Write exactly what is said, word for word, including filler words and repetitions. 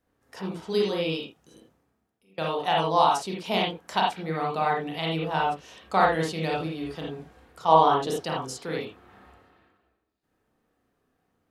completely, you know, at a loss. You can cut from your own garden, and you have gardeners you know who you can call on just down the street.